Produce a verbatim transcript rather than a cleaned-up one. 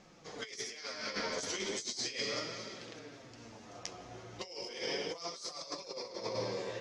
questi hanno costruito un sistema dove quando stanno loro